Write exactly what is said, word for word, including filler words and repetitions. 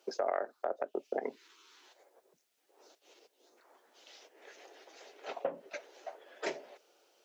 are, that type of thing.